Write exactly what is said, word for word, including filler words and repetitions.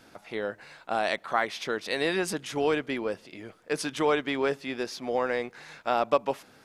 here uh, at Christ Church, and it is a joy to be with you. It's a joy to be with you this morning. Uh, but before